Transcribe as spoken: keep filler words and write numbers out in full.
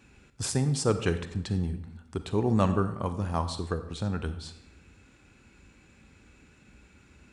The same subject continued. The total number of the House of Representatives.